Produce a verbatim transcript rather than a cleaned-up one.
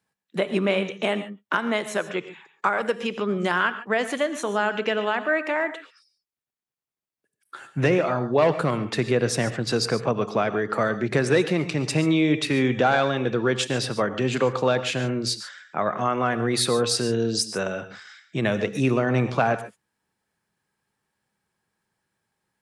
that you made. And on that subject, are the people not residents allowed to get a library card? They are welcome to get a San Francisco Public Library card because they can continue to dial into the richness of our digital collections, our online resources, the, you know, the e-learning platform.